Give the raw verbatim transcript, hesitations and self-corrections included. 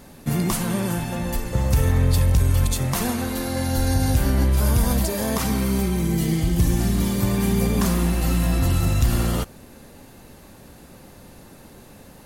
Jatuh cinta pada dirimu.